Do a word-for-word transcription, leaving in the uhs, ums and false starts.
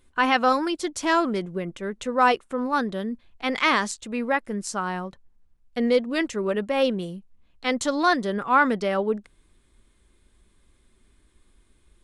I have only to tell Midwinter to write from London and ask to be reconciled, and Midwinter would obey me, and to London Armadale would